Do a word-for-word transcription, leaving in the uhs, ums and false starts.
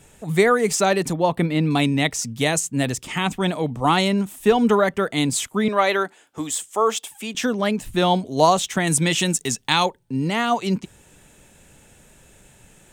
Very excited to welcome in my next guest, and that is Catherine O'Brien, film director and screenwriter, whose first feature-length film, Lost Transmissions, is out now in theaters.